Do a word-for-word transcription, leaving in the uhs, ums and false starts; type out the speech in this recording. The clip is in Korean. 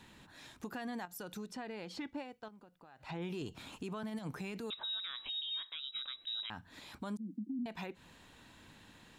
북한은 앞서 두 차례 실패했던 것과 달리 이번에는 궤도 먼저 발